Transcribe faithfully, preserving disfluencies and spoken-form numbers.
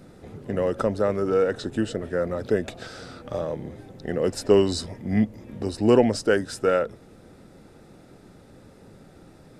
You know, it comes down to the execution again. I think, um, you know, it's those those little mistakes that